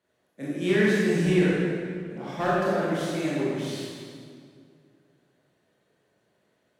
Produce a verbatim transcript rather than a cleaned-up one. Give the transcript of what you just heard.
and ears to hear, and a heart to understand what you're saying.